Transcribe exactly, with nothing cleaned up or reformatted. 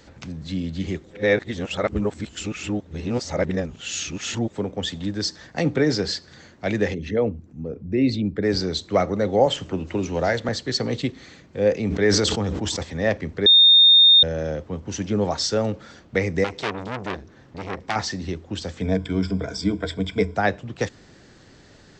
de, de recursos, região Sarab no Sul, região Sarab, né, Sul, foram concedidas a empresas ali da região, desde empresas do agronegócio, produtores rurais, mas especialmente eh, empresas com recursos da FINEP, empresas eh, com recurso de inovação. B R D E, que é o líder de repasse de recursos da FINEP hoje no Brasil, praticamente metade, tudo que é